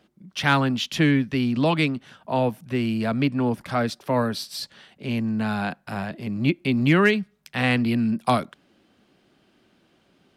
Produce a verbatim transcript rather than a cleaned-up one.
challenge to the logging of the uh, mid-north coast forests in uh, uh, in in Newry and in Oak.